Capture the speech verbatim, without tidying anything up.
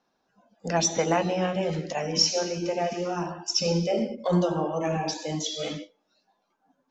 Gaztelaniaren tradizio literarioa zein den ondo gogorarazten zuen.